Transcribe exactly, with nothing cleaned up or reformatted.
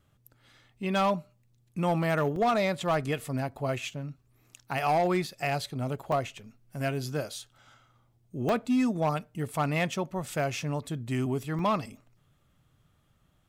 You know, no matter what answer I get from that question, I always ask another question, and that is this. What do you want your financial professional to do with your money?